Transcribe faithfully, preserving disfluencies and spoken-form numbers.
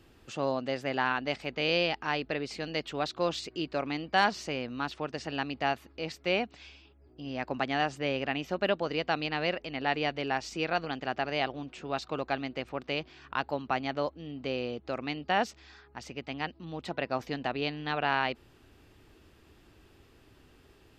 Incluso desde la D G T hay previsión de chubascos y tormentas eh, más fuertes en la mitad este y acompañadas de granizo, pero podría también haber en el área de la sierra durante la tarde algún chubasco localmente fuerte acompañado de tormentas, así que tengan mucha precaución. También habrá